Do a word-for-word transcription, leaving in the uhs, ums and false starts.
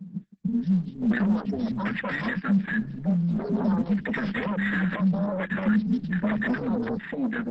Because they don't have a lot of time.